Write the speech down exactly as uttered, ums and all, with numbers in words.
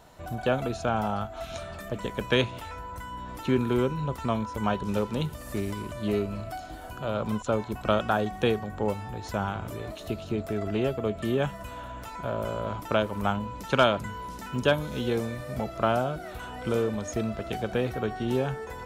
chẳng đối xa bạch chạy cái tê chuyên lướn nó nông sơ mai tùm nộp ní thì dường mình sau chỉប្រើđáy tê bằng bồn đối xa về chơi bèo lía có đôi chíប្រើកម្លាំងច្រើនអញ្ចឹងយើងមកប្រើលើម៉ាស៊ីនបច្ចេកទេសក៏ដូចជា